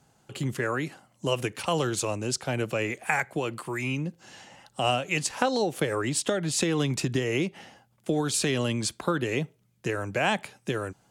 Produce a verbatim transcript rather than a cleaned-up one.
looking fairy. Love the colors on this, kind of a aqua green. Uh, it's Hello Ferry. Started sailing today. Four sailings per day. There and back. There and